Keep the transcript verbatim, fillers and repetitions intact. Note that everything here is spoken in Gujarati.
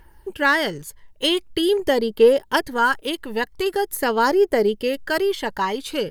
ટ્રાયલ્સ એક ટીમ તરીકે અથવા એક વ્યક્તિગત સવારી તરીકે કરી શકાય છે.